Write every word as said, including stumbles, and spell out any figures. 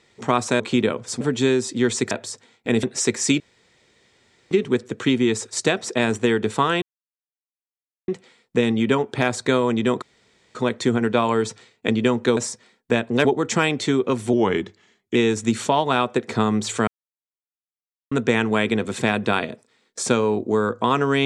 process keto. So averages your six steps. And if you succeeded with the previous steps as they're defined, then you don't pass go and you don't collect two hundred dollars and you don't go. That what we're trying to avoid is the fallout that comes from the bandwagon of a fad diet. So we're honoring